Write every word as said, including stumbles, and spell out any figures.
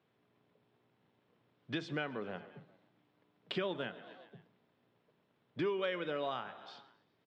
dismember them, kill them, do away with their lives.